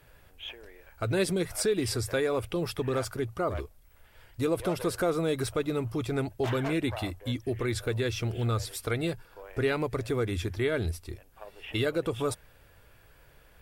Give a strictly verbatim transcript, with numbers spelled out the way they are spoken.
Одна из моих целей состояла в том, чтобы раскрыть правду. Дело в том, что сказанное господином Путиным об Америке и о происходящем у нас в стране прямо противоречит реальности. И я готов вас...